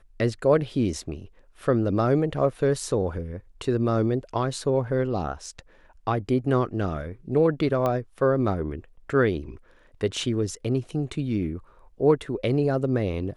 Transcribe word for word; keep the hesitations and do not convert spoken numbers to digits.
as God hears me, from the moment I first saw her to the moment I saw her last, I did not know, nor did I for a moment dream, that she was anything to you or to any other man